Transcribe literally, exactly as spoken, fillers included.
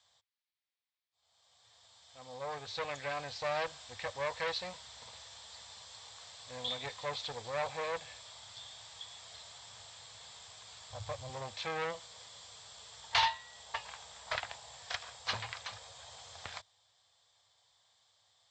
I'm going to lower the cylinder down inside the well casing, and when I get close to the well head, I'll put my little tool